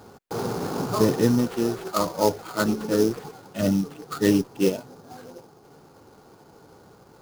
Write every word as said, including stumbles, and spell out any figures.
The images are of hunters and prey deer.